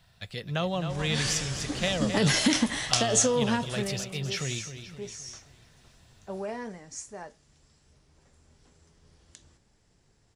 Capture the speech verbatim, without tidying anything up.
Like it, no one really seems to care about uh, That's all you know, happening. The latest intrigue. This, this awareness that